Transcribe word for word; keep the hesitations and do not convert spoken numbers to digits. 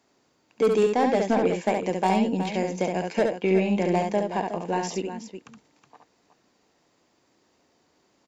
The data does not reflect the buying interest that occurred during the latter part of last week.